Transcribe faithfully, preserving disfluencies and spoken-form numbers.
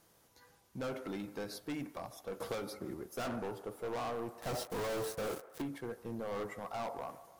Notably, the Speedbuster closely resembles the Ferrari Testarossa featured in the original Outrun.